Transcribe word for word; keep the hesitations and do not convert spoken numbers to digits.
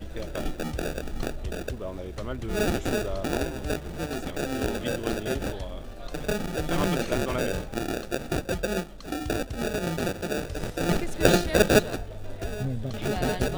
faire. Et du coup, bah, on avait pas mal de, de choses à vendre, donc c'est un peu vide-grenier pour euh, faire un peu de place dans la maison. Qu'est-ce que je cherche? La, la